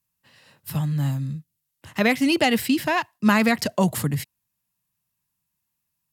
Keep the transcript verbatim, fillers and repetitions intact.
van um, hij werkte niet bij de FIFA, maar hij werkte ook voor de FIFA.